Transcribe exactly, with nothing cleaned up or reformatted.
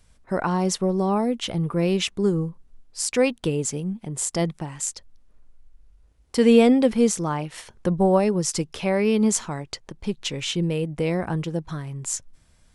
Her eyes were large and grayish-blue, straight-gazing and steadfast. To the end of his life, the boy was to carry in his heart the picture she made there under the pines.